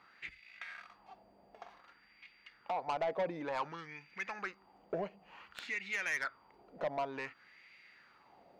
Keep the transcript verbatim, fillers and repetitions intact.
ออกมาได้ก็ดีแล้วมึงไม่ต้องไปโอ๊ยเครียดที่อะไรกับกับมันเลย